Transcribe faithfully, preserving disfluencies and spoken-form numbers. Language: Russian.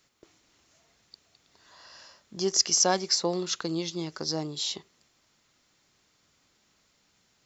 детский садик солнышко нижнее казанище